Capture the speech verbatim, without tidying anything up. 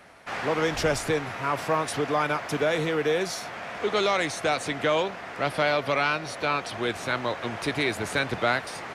A lot of interest in how France would line up today. Here it is. Hugo Lloris starts in goal. Raphael Varane starts with Samuel Umtiti as the centre-backs.